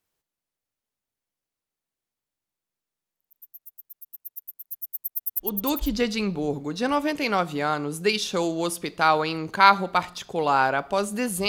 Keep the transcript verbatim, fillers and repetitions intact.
O Duque de Edimburgo, de noventa e nove anos, deixou o hospital em um carro particular após dezenas